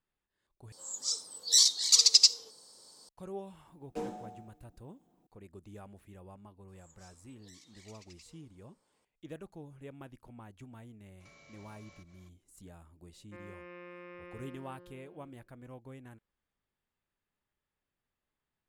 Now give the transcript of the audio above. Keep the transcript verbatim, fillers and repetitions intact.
Korwo gukira kwa Jumatatu kuri nguthi ya mubira wa maguru ya Brazil ni gwa gwicirio, ithanduku ria mathiko ma Jumaine ni wa ithimi cia gwicirio. Ukuru-ini wake wa miaka mirongo ina